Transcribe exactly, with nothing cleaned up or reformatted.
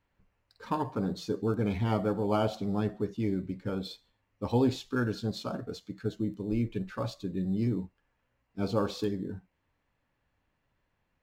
confidence that we're going to have everlasting life with you because the Holy Spirit is inside of us, because we believed and trusted in you as our Savior.